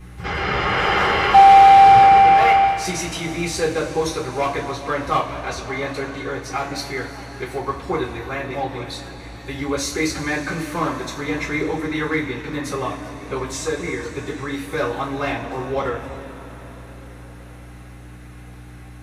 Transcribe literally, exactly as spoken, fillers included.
C C T V said that most of the rocket was burnt up as it re-entered the Earth's atmosphere before reportedly landing in Maldives. The U S Space Command confirmed its re-entry over the Arabian Peninsula, though it said here the debris fell on land or water.